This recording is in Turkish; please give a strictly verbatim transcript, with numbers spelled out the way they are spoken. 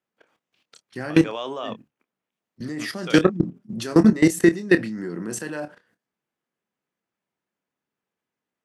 Yani Aga valla ne şu an söyle. canım canımın ne istediğini de bilmiyorum. Mesela